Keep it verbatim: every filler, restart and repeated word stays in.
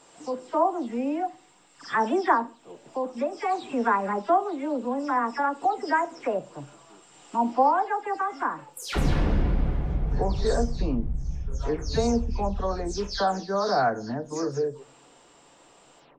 todo dia, avisar, bem certinho, vai, vai todos os dias os ônibus, mas aquela quantidade certa. Não pode ultrapassar. Porque, assim, eles têm esse controle aí dos carros de horário, né? Duas vezes